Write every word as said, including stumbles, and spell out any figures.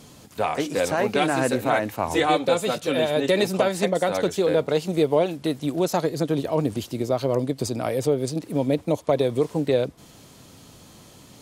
darstellen. Ich zeige Ihnen nachher die Vereinfachung. Sie haben das natürlich nicht. Dennis, darf ich Sie mal ganz kurz hier unterbrechen? Wir wollen, die, die Ursache ist natürlich auch eine wichtige Sache. Warum gibt es den I S? Aber wir sind im Moment noch bei der Wirkung der